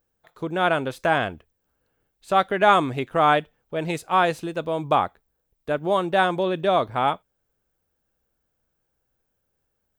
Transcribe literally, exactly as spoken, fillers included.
could not understand. "Sacredam," he cried, when his eyes lit upon Buck. "That one damn bully dog, huh?"